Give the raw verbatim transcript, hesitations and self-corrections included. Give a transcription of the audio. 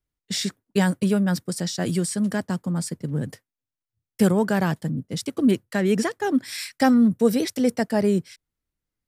Și eu mi-am spus așa, eu sunt gata acum să te văd. Te rog, arată-mi-te. Știi cum e? Exact ca, ca în poveștile astea care